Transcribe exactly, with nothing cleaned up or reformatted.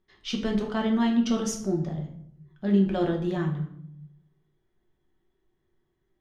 și pentru care nu ai nicio răspundere, îl imploră Diana.